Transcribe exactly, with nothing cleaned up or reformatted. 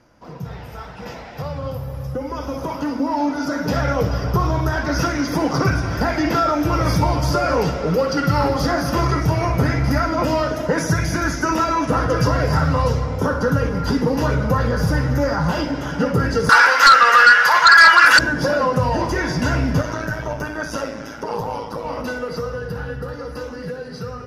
The motherfucking world is a ghetto, full of magazines, full clips, heavy metal with a smoke settle. What you know, just looking for a pink yellow one, and six inch stilettos, Doctor Dre, hello. Percolating, keep them waiting while you're sitting there hating. Your bitches, hell no. You just named, cause they never been the same. But hardcore, man, so they can't bring affiliation.